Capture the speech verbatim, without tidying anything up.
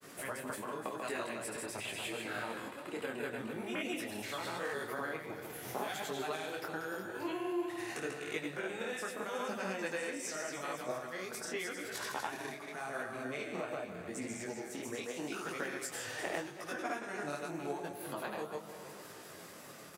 Friends were both dealing with this issue now. Get an amazing shot great. Actual that occurred. The independence for nine days, starting off our grapes here. I think we got our made by busy usual making grapes, and nothing more than five.